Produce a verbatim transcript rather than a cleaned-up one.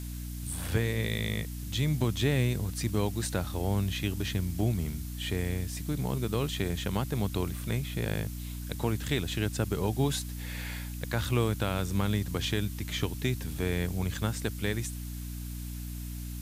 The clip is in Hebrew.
וג'ימבו ג'יי הוציא באוגוסט האחרון שיר בשם בומים, שסיכוי מאוד גדול ששמעתם אותו לפני שהכל התחיל. השיר יצא באוגוסט, לקח לו את הזמן להתבשל תקשורתית, והוא נכנס לפלייליסט